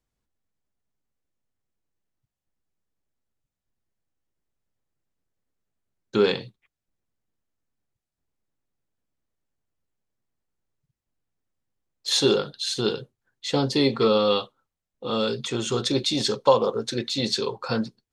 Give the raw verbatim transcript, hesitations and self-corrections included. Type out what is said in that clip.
对，是的是，像这个，呃，就是说这个记者报道的这个记者，我看